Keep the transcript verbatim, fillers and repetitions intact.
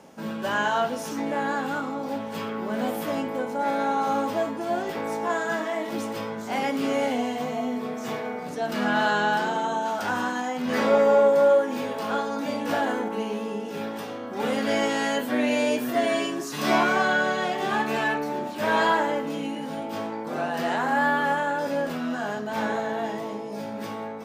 Loudest now when I think of all the good times, and yet somehow I know you only love me when everything's fine. I've got to drive you right out of my mind.